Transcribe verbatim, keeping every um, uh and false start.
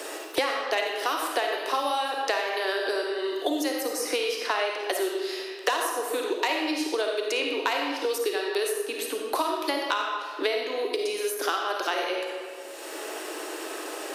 ja, deine Kraft, deine Power, deine ähm, Umsetzungsfähigkeit, also das, wofür du eigentlich oder mit dem du eigentlich losgegangen bist, gibst du komplett ab, wenn du in dieses Drama-Dreieck